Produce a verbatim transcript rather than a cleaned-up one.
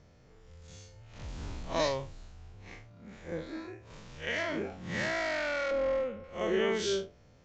Oh. Oh, yeah.